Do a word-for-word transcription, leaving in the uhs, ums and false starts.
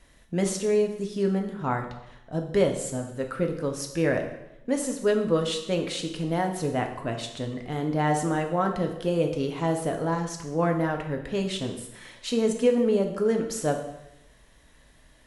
Mystery of the human heart, abyss of the critical spirit. Missus Wimbush thinks she can answer that question, and as my want of gaiety has at last worn out her patience, she has given me a glimpse of